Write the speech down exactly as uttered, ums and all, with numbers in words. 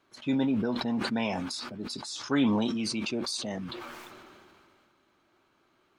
Too many built-in commands, but it's extremely easy to extend.